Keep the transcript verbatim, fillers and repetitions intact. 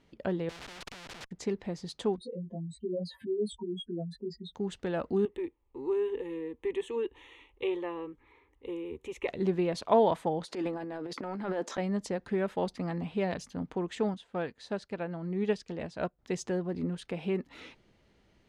at lave skal tilpasses to til en, der måske også flere skuespillere, måske skal skuespillere udby, ud, øh, byttes ud, eller øh, de skal leveres over forestillingerne, og hvis nogen har været trænet til at køre forestillingerne her, altså nogle produktionsfolk, så skal der nogle nye, der skal læres op det sted, hvor de nu skal hen.